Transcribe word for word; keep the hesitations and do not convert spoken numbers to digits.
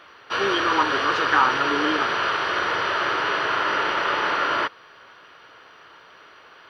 พรุ่งนี้มาวันหยุดราชการนะรู้หรือยัง